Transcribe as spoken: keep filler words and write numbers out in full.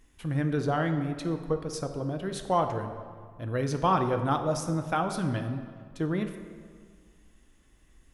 from him desiring me to equip a supplementary squadron and raise a body of not less than a thousand men to reinforce